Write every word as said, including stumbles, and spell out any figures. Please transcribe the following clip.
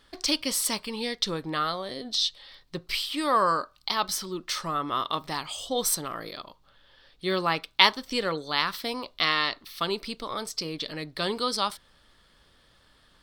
Take a second here to acknowledge the pure, absolute trauma of that whole scenario. You're like at the theater laughing at funny people on stage and a gun goes off.